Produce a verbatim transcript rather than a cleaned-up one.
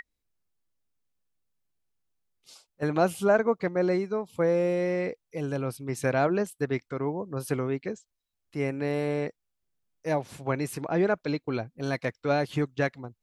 El más largo que me he leído fue el de Los Miserables de Víctor Hugo, no sé si lo ubiques. Tiene, eh, uf, buenísimo. Hay una película en la que actúa Hugh Jackman